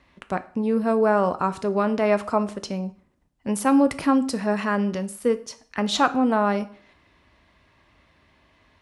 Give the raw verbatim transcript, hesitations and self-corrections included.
but knew her well after one day of comforting, and some would come to her hand and sit and shut one eye